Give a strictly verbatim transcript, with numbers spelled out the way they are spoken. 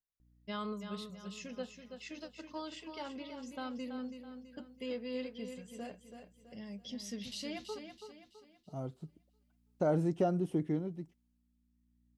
Yalnız başımıza. Şurada şurada konuşurken birimizden birinin hıt diye bir yeri kesilse yani kimse bir şey yapamaz. Artık terzi kendi söküğünü dik.